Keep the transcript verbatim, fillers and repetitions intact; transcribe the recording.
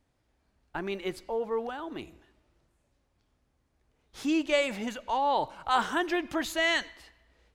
I mean, it's overwhelming. He gave his all, a hundred percent.